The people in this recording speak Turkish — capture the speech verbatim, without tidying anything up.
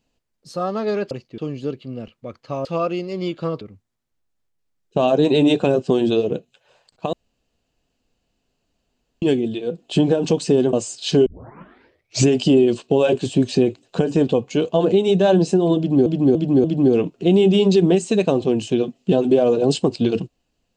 Sana göre tarih diyor. Oyuncuları kimler? Bak ta- tarihin en iyi kanat diyorum. Tarihin en iyi kanat oyuncuları. Kanya geliyor. Çünkü hem çok severim az. Şu zeki, futbol I Q'su yüksek, kaliteli topçu. Ama en iyi der misin onu bilmiyorum. Bilmiyorum, bilmiyorum, bilmiyorum. En iyi deyince Messi de kanat oyuncusuydu. Yani bir aralar yanlış mı hatırlıyorum?